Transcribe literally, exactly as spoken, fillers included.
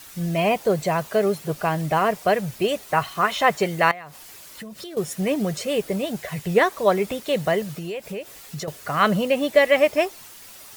मैं तो जाकर उस दुकानदार पर बेतहाशा चिल्लाया, क्योंकि उसने मुझे इतने घटिया क्वालिटी के बल्ब दिए थे जो काम ही नहीं कर रहे थे।